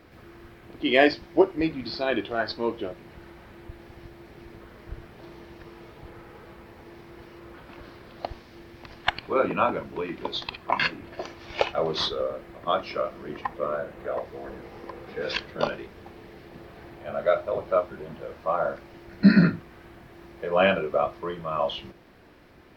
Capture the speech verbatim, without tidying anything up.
Okay, guys, what made you decide to try Smoke Junkie? Well, you're not going to believe this, but for me, I was uh, a hot shot in Region five in California, Shasta Trinity, and I got helicoptered into a fire. They landed about three miles from